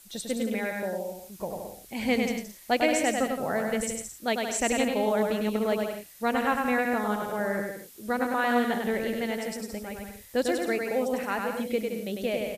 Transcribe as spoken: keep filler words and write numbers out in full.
just a numerical goal. And like I said before, this like setting a goal or being able to like run a half marathon or run a mile in under eight minutes or something, like those are great goals to have if you could make it